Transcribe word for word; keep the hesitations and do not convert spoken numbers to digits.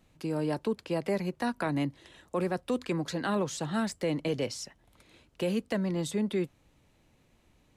ja tutkija Terhi Takanen olivat tutkimuksen alussa haasteen edessä. Kehittäminen syntyi